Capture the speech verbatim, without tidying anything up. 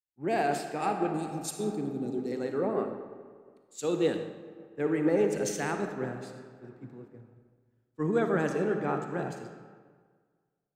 rest, God would not have spoken of another day later on. So then, there remains a Sabbath rest for the people of God. For whoever has entered God's rest has